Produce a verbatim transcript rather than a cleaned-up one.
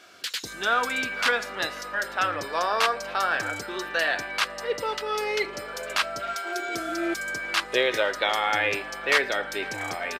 Snowy Christmas. First time in a long time. How cool is that? Hey, Popeye. There's our guy. There's our big guy.